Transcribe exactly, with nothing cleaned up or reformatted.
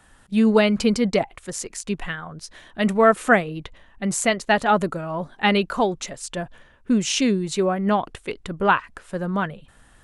You went into debt for sixty pounds, and were afraid, and sent that other girl, Annie Colchester, whose shoes you are not fit to black, for the money.